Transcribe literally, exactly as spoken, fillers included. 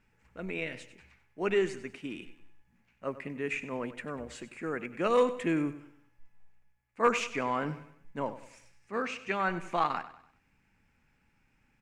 Let me ask you, what is the key of conditional eternal security? Go to First John, no, First John five.